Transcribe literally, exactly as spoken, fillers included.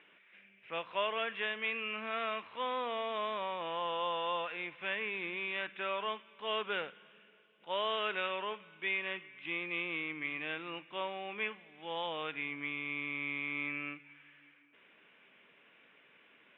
فخرج منها خائفا يترقب قال رب نجني من القوم الظالمين